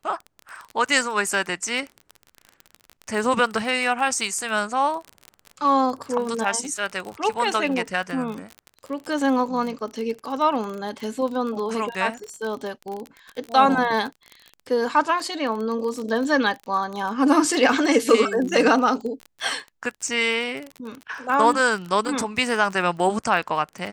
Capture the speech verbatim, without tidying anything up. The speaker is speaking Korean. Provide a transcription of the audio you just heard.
어디에 숨어 있어야 되지? 대소변도 해결할 수 있으면서 아, 잠도 잘 수 그러네. 있어야 되고 그렇게 기본적인 게 생각, 돼야 응. 되는데. 그렇게 생각하니까 되게 까다롭네. 어, 대소변도 해결할 그러게. 수 있어야 되고. 어, 일단은 그 화장실이 없는 곳은 냄새 날 거 아니야. 화장실이 안에 있어도 그치. 냄새가 나고. 그치. 응. 난, 너는, 너는 응. 좀비 세상 되면 뭐부터 할 것 같아?